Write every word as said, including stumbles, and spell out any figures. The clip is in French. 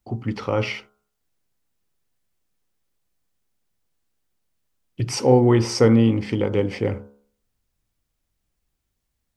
beaucoup plus trash. It's always sunny in Philadelphia.